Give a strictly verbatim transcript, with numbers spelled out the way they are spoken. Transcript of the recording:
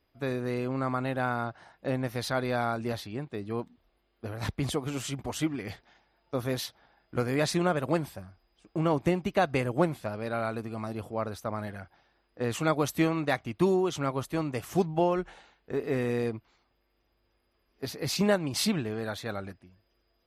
de una manera eh, necesaria al día siguiente. Yo de verdad pienso que eso es imposible. Entonces, lo de hoy ha sido una vergüenza, una auténtica vergüenza ver al Atlético de Madrid jugar de esta manera. Es una cuestión de actitud, es una cuestión de fútbol. Eh, eh, es, es inadmisible ver así al Atleti.